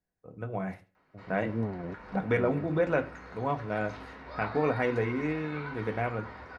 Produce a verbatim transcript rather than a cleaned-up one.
ở nước ngoài. Đấy, Nước ngoài. đặc biệt là ông cũng biết là đúng không, là Hàn Quốc là hay lấy người Việt Nam là